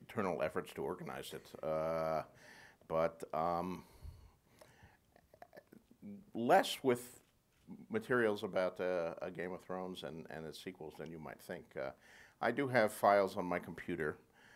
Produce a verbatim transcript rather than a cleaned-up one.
internal efforts to organize it. Uh, but um, less with materials about uh, a Game of Thrones and, and its sequels than you might think. Uh, I do have files on my computer